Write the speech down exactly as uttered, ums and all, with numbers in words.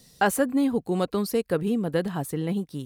اسد نے حکومتوں سے کبھی مدد حاصل نہیں کی۔